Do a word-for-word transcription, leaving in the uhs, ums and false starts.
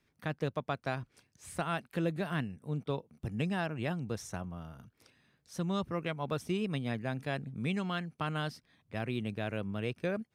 kata pepatah, saat kelegaan untuk pendengar yang bersama. Semua program Obesi menyadangkan minuman panas dari negara mereka